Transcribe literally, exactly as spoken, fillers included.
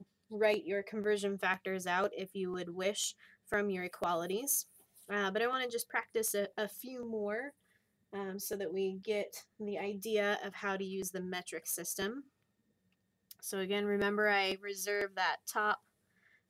write your conversion factors out if you would wish from your equalities. Uh, but I want to just practice a, a few more um, so that we get the idea of how to use the metric system. So again, remember I reserve that top